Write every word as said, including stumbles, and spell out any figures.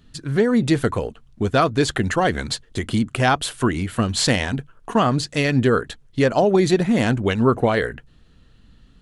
It's very difficult, without this contrivance, to keep caps free from sand, crumbs, and dirt, yet always at hand when required.